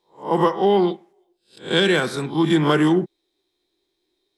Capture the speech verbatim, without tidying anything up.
over all areas, including Mariupol.